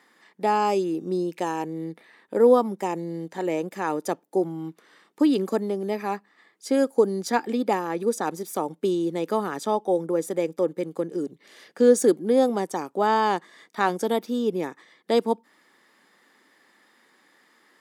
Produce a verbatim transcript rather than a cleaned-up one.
ได้มีการร่วมกันแถลงข่าวจับกุมผู้หญิงคนนึงนะคะชื่อคุณชลิดาอายุสามสิบสองปีในข้อหาฉ้อโกงโดยแสดงตนเป็นคนอื่นคือสืบเนื่องมาจากว่าทางเจ้าหน้าที่เนี่ยได้พบ